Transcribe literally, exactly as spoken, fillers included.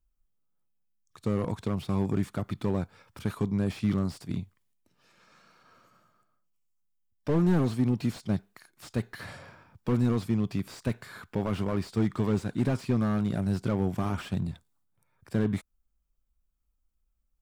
Ktor- o ktorom sa hovorí v kapitole Prechodné šílenství. Plne rozvinutý vztek, vztek, plne rozvinutý vztek považovali stoikové za iracionálny a nezdravou vášeň, ktoré by